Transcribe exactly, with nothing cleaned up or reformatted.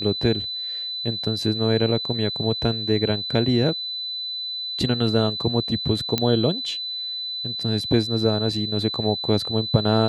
el hotel. Entonces no era la comida como tan de gran calidad, sino nos daban como tipos como de lunch. Entonces pues nos daban así, no sé, como cosas como empanadas